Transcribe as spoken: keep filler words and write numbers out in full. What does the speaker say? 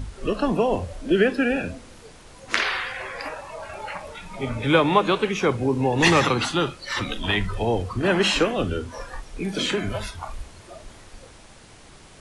Låt han vara. Du vet hur det är. Glöm att jag tycker köra bål med honom när jag tagit slut. Lägg av. Kom igen, vi kör nu. Det är inte tjuv alltså.